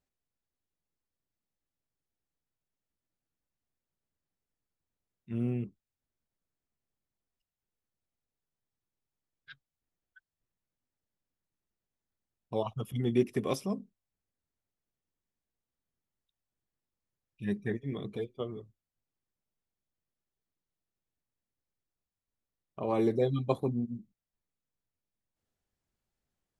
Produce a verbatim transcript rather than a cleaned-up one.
امم. هو احمد فهمي بيكتب اصلا؟ يعني كريم كريم فهمي. هو اللي دايما باخد.